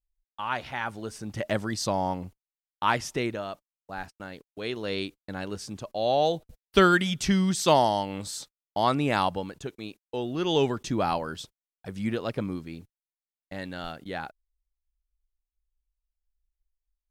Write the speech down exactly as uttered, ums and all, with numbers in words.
I have listened to every song. I stayed up last night way late, and I listened to all thirty-two songs on the album. It took me a little over two hours. I viewed it like a movie. And, uh, yeah.